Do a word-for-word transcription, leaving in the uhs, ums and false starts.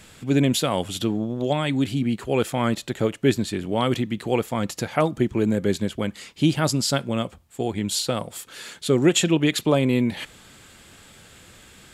within himself as to why would he be qualified to coach businesses? Why would he be qualified to help people in their business when he hasn't set one up for himself? So Richard will be explaining